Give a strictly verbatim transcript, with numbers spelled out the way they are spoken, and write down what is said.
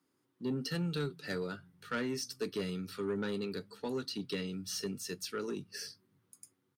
Nintendo Power praised the game for remaining a quality game since its release.